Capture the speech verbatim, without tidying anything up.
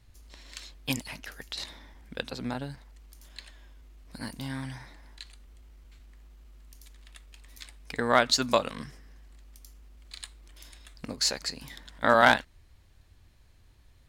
inaccurate, but it doesn't matter. Put that down. Go right to the bottom. It looks sexy. Alright.